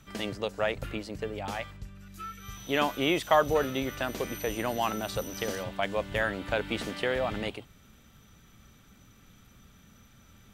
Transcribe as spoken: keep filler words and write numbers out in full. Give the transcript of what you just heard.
Things look right, appeasing to the eye. You don't you use cardboard to do your template because you don't want to mess up material. If I go up there and cut a piece of material, I'm going to make it